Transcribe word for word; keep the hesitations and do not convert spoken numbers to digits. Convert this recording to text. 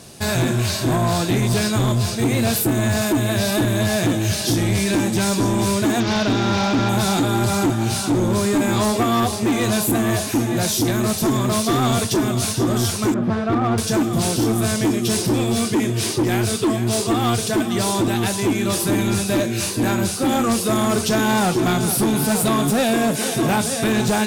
عالی جناب میرسه شیر جوون عرب روی عقاب میرسه لشکر و تار و مار کرد دشمن فرار کرد پاش زمین که کوبید گرد و غبار کرد یاد علی رو زنده در کار و زار کرد مبسوط ذات رب جل